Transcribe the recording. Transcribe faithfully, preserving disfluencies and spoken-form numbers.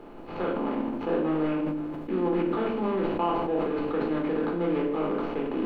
Certainly, certainly. You will be personally responsible for this prisoner to the Committee of Public Safety.